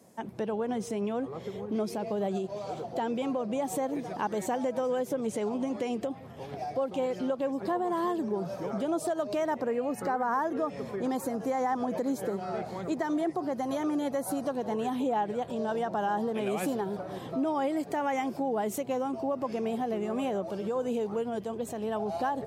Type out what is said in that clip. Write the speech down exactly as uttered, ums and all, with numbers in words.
Pero bueno, el Señor nos sacó de allí. También volví a hacer, a pesar de todo eso, mi segundo intento, porque lo que buscaba era algo. Yo no sé lo que era, pero yo buscaba algo y me sentía ya muy triste. Y también porque tenía a mi nietecito que tenía giardia y no había para darle medicina. No, él estaba allá en Cuba, él se quedó en Cuba porque mi hija le dio miedo, pero yo dije, bueno, le tengo que salir a buscar.